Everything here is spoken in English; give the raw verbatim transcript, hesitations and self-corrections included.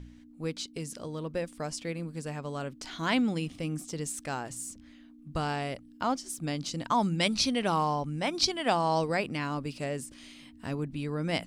which is a little bit frustrating because I have a lot of timely things to discuss. But I'll just mention, I'll mention it all, mention it all right now because I would be remiss.